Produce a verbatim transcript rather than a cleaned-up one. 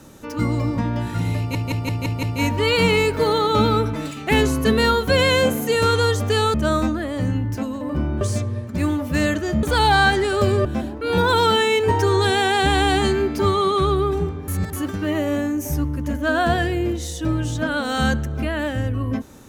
E digo, este meu vício dos teus tão lentos, de um verde olho muito lento. Se penso que te deixo, já te quero.